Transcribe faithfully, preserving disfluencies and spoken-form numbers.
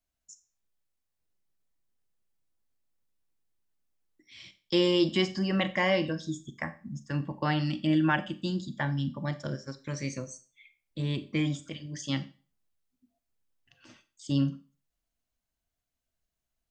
Eh, yo estudio mercadeo y logística, estoy un poco en, en el marketing y también como en todos esos procesos eh, de distribución. Sí,